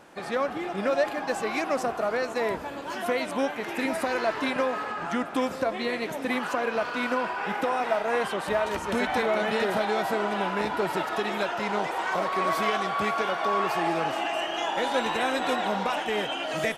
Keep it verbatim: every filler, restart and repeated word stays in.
Y no dejen de seguirnos a través de Facebook, Extreme Fighter Latino, YouTube también, Extreme Fighter Latino, y todas las redes sociales. Twitter también salió hace unos momentos, Extreme Latino, para que nos sigan en Twitter a todos los seguidores. Eso es literalmente un combate de